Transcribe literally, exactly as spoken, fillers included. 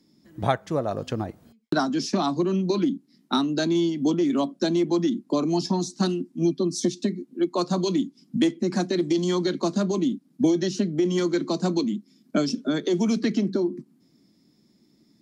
Virtual আলোচনায়। রাজস্ব আহরণ বলি, আমদানি বলি, রপ্তানি বলি, কর্মসংস্থান নতুন সৃষ্টির কথা বলি, ব্যক্তি খাতের বিনিয়োগের কথা বলি, বৈদেশিক বিনিয়োগের কথা বলি, এগুলোতে কিন্তু